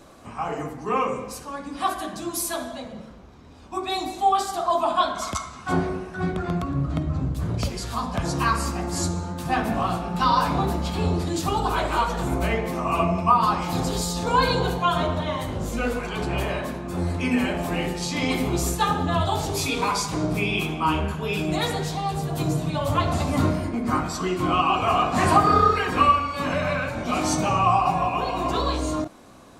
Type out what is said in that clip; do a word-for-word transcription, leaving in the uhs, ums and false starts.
How you've grown. Scar, you have to do something. We're being forced to overhunt. She's got those assets. Them are mine. Well, the king control I have to make her mine. You're destroying the fine lands. No military in every chief. If we stop now, don't you? She has to be my queen. There's a chance for things to be all right again. Got a sweet Nala. It's a written in the star. What are you doing?